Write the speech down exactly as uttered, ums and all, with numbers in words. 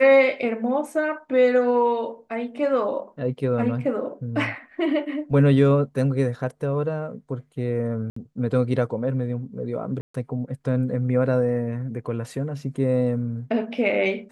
hermosa, pero ahí quedó, Ahí quedó, ahí ¿no? quedó. Mm. Bueno, yo tengo que dejarte ahora porque me tengo que ir a comer, me dio, me dio hambre. Está, como, está en, en mi hora de, de colación, así que mm, Ok,